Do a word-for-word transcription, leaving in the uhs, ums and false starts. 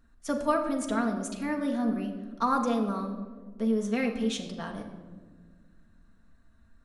So poor Prince Darling was terribly hungry all day long, but he was very patient about it.